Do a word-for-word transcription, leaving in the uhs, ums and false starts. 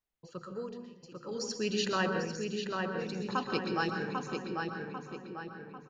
for coordinating all Swedish libraries, Swedish libraries, public libraries, public libraries, public libraries.